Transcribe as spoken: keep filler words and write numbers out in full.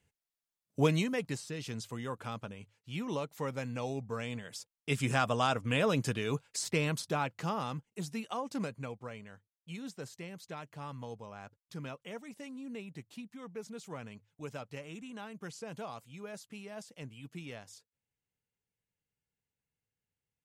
When you make decisions for your company, you look for the no-brainers. If you have a lot of mailing to do, Stamps dot com is the ultimate no-brainer. Use the Stamps dot com mobile app to mail everything you need to keep your business running with up to eighty-nine percent off U S P S and U P S.